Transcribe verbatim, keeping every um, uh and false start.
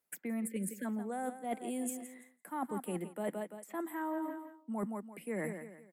experiencing some love that is complicated, but somehow more more pure.